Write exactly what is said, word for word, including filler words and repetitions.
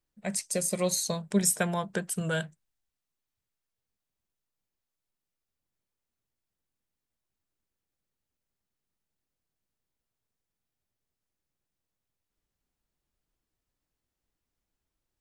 Açıkçası Rosso bu liste muhabbetinde.